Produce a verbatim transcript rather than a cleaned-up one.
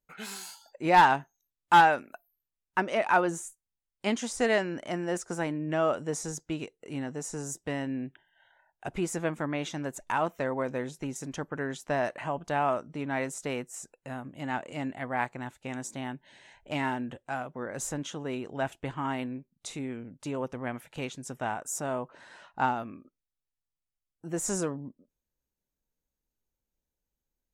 Yeah. Um, I'm, I was interested in, in this because I know this is, be, you know, this has been a piece of information that's out there where there's these interpreters that helped out the United States um, in in Iraq and Afghanistan, and uh, were essentially left behind to deal with the ramifications of that. So um, this is a